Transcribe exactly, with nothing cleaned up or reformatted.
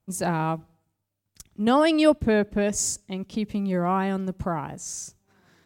are knowing your purpose and keeping your eye on the prize.